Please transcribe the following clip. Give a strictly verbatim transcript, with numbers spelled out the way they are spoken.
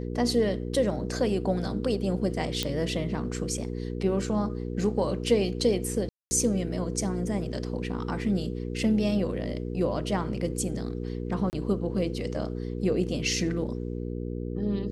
但是这种特异功能不一定会在谁的身上出现。比如说，如果这这一次幸运没有降临在你的头上，而是你身边有人有了这样的一个技能，然后你会不会觉得有一点失落？嗯，